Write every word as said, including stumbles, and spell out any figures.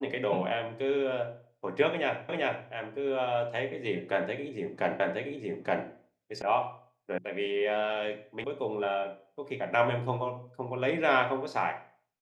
Những cái đồ Ừm. em cứ, ơ hồi trước á nha trước nha, em cứ, ơ, thấy cái gì cũng cần, thấy cái gì cũng cần cần, thấy cái gì cũng cần. Cái s đó, rồi tại vì, ờ, mình cuối cùng là có khi cả năm em không có không có lấy ra, không có xài.